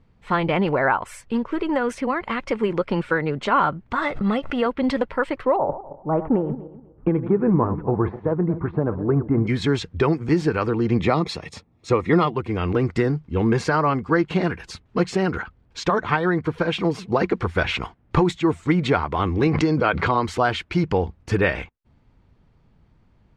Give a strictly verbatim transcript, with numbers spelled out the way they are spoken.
Find anywhere else, including those who aren't actively looking for a new job, but might be open to the perfect role, like me. In a given month, over seventy percent of LinkedIn users don't visit other leading job sites. So if you're not looking on LinkedIn, you'll miss out on great candidates, like Sandra. Start hiring professionals like a professional. Post your free job on linkedin dot com slash people today.